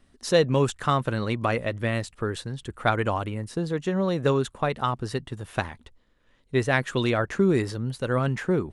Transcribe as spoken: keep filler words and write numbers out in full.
said most confidently by advanced persons to crowded audiences, are generally those quite opposite to the fact. It is actually our truisms that are untrue.